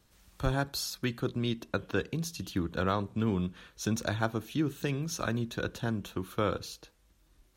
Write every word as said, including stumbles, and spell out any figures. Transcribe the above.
Perhaps we could meet at the Institute around noon, since I have a few things I need to attend to first.